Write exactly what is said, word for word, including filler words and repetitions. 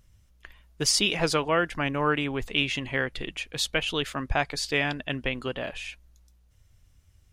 The seat has a large minority with Asian heritage, especially from Pakistan and Bangladesh.